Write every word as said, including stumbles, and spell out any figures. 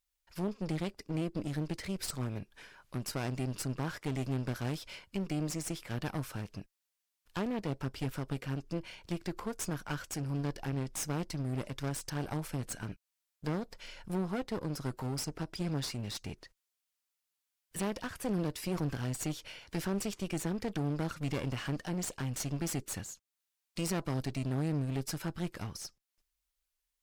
wohnten direkt neben ihren Betriebsräumen, und zwar in dem zum Bach gelegenen Bereich, in dem sie sich gerade aufhalten. Einer der Papierfabrikanten legte kurz nach achtzehnhundert eine zweite Mühle etwas talaufwärts an, dort, wo heute unsere große Papiermaschine steht. Seit achtzehnhundertvierunddreißig befand sich die gesamte Dombach wieder in der Hand eines einzigen Besitzers. Dieser baute die neue Mühle zur Fabrik aus.